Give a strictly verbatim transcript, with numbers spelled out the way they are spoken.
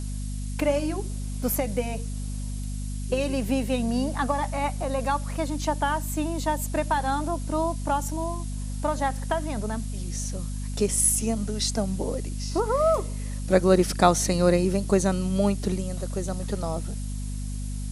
Creio, do C D Ele Vive em Mim. Agora, é, é legal porque a gente já está, assim, já se preparando para o próximo projeto que está vindo, né? Isso, aquecendo os tambores. Uhul! Para glorificar o Senhor aí, vem coisa muito linda, coisa muito nova.